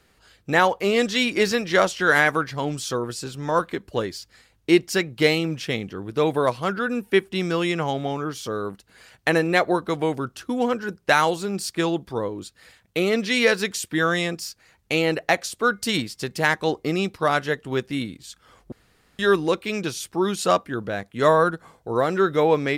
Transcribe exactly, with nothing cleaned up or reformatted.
Now, Angie isn't just your average home services marketplace. It's a game changer with over one hundred fifty million homeowners served and a network of over two hundred thousand skilled pros. Angie has experience and expertise to tackle any project with ease. If you're looking to spruce up your backyard or undergo a major